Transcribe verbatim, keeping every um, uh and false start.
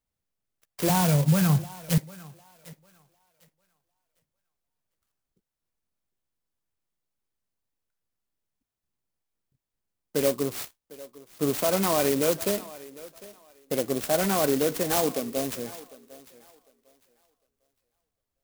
Claro, bueno, es- pero, cru- cruzaron a Bariloche, pero cruzaron a Bariloche en auto entonces.